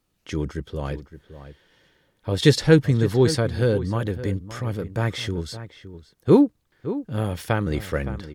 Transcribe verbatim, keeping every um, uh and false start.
George replied. I was just hoping the voice I'd heard might have been Private Bagshaw's. Who? Ah, family friend.